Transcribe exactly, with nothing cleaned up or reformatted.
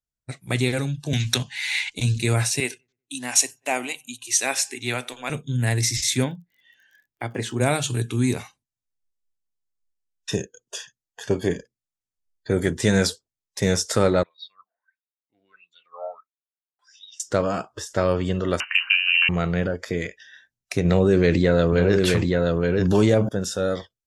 va a llegar a un punto en que va a ser inaceptable y quizás te lleva a tomar una decisión apresurada sobre tu vida. Sí, creo que creo que tienes, tienes toda la razón. Estaba, estaba viendo la manera que, que no debería de haber, debería de haber. Voy a pensar